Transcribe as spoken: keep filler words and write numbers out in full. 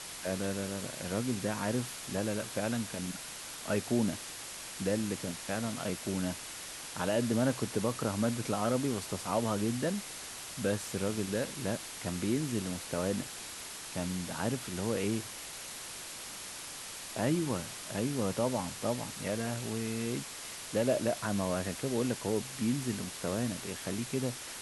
لا لا لا لا لا، الراجل ده عارف، لا لا لا فعلا كان أيقونة. ده اللي كان فعلا أيقونة. على قد ما أنا كنت بكره مادة العربي واستصعبها جدا، بس الراجل ده لا، كان بينزل لمستوانا. كان عارف اللي هو ايه. ايوه ايوه طبعا طبعا يا لهوي. لا لا لا، ما هو عشان كده بقول لك هو بينزل لمستوانا بيخليه كده.